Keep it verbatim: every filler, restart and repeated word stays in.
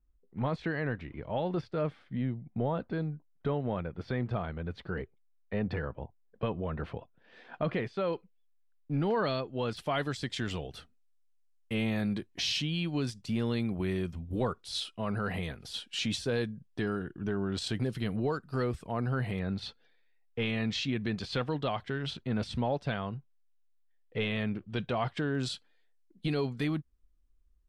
Monster Energy. All the stuff you want and don't want at the same time, and it's great and terrible, but wonderful. Okay, so Nora was five or six years old, and she was dealing with warts on her hands. She said there there was significant wart growth on her hands, and she had been to several doctors in a small town, and the doctors, you know, they would